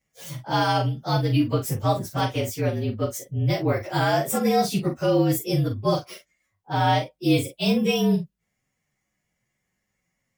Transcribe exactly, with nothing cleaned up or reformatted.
um, on the New Books and Politics podcast here on the New Books Network. Uh, something else you propose in the book uh, is ending